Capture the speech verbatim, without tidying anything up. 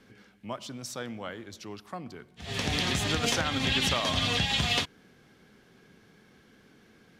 much in the same way as George Crumb did. Listen to the sound of the guitar.